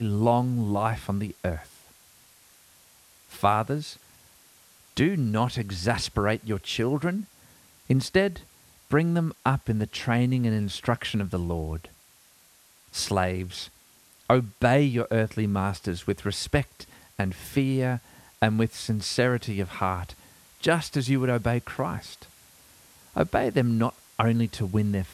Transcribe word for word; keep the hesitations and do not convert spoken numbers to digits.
long life on the earth. Fathers, do not exasperate your children. Instead, bring them up in the training and instruction of the Lord. Slaves, obey your earthly masters with respect and fear and with sincerity of heart, just as you would obey Christ. Obey them not only to win their